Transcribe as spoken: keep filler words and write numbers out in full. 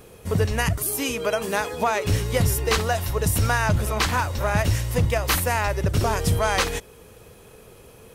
For the Nazi, but I'm not white. Yes, they left with a smile, cause I'm hot, right? Think outside of the box, right?